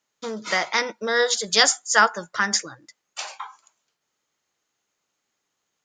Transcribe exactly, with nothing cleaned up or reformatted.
that emerged just south of Puntland.